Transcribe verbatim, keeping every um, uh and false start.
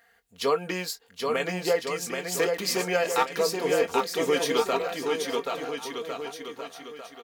Jaundice, meningitis, সেপ্টিসেমিয়ায় আক্রান্ত হয়ে ভর্তি হয়েছিল তারা।